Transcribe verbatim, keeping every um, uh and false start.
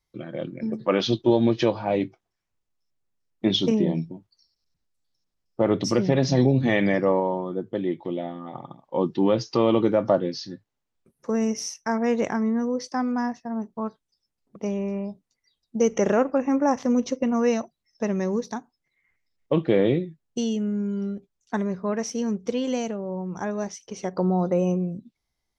la- realmente. Mm, Por eso tuvo mucho hype en su sí, tiempo. Pero ¿tú sí. prefieres algún género de película o tú ves todo lo que te aparece? Pues a ver, a mí me gustan más a lo mejor de, de terror, por ejemplo, hace mucho que no veo, pero me gusta. Ok, Y mm, a lo mejor así un thriller o algo así que sea como de,